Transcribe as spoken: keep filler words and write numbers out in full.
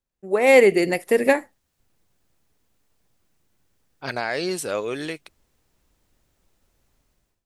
وارد انك ترجع. انا عايز اقولك